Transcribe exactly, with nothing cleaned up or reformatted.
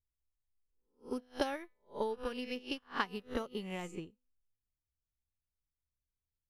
উত্তৰ ঔপনিৱেশিক সাহিত্য ইংৰাজী